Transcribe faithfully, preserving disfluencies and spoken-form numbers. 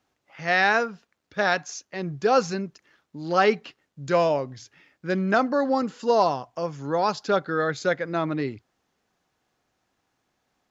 have pets and doesn't like dogs. The number one flaw of Ross Tucker, our second nominee.